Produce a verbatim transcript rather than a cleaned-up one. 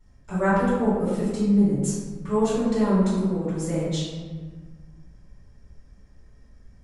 A rapid walk of fifteen minutes brought her down to the water's edge.